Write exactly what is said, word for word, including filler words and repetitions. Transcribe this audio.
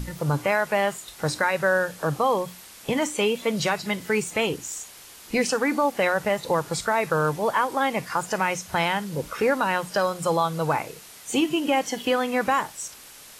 from a therapist, prescriber, or both in a safe and judgment-free space. Your Cerebral therapist or prescriber will outline a customized plan with clear milestones along the way, so you can get to feeling your best.